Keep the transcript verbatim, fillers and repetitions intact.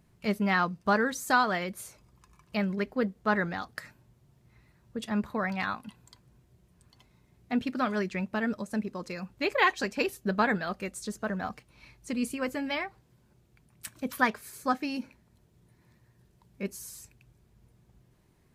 is now butter solids and liquid buttermilk, which I'm pouring out. And people don't really drink buttermilk. Well, some people do. They could actually taste the buttermilk. It's just buttermilk. So do you see what's in there? It's like fluffy. It's